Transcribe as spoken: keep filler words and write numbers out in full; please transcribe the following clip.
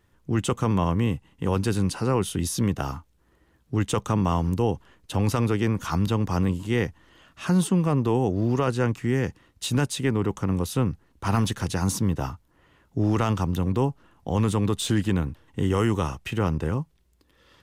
울적한 마음이 언제든 찾아올 수 있습니다. 울적한 마음도 정상적인 감정 반응이기에 한순간도 우울하지 않기 위해 지나치게 노력하는 것은 바람직하지 않습니다. 우울한 감정도 어느 정도 즐기는 여유가 필요한데요.